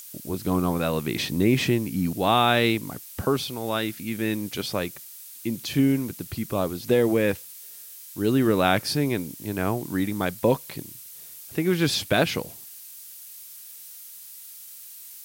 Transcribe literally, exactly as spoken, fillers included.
what's going on with Elevation Nation, E Y, my personal life, even just like in tune with the people I was there with, really relaxing and, you know, reading my book. And I think it was just special.